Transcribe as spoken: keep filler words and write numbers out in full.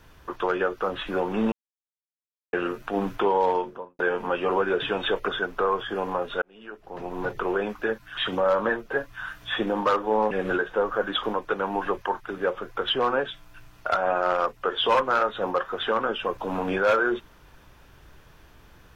todavía han sido mínimos. El punto donde mayor variación se ha presentado ha sido en Manzanillo, con un metro veinte aproximadamente. Sin embargo, en el estado de Jalisco no tenemos reportes de afectaciones a personas, a embarcaciones o a comunidades